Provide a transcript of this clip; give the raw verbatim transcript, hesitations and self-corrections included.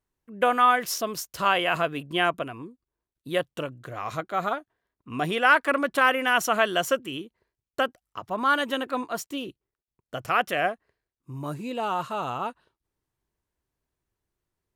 म्क्डोनाल्ड्स्-संस्थायाः विज्ञापनं यत्र ग्राहकः महिलाकर्मचारिणा सह लसति तत् अपमानजनकम् अस्ति, तथा च महिलाः